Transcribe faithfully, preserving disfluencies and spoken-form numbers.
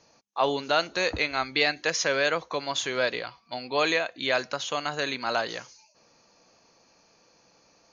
Abundante en ambientes severos como Siberia, Mongolia y altas zonas del Himalaya.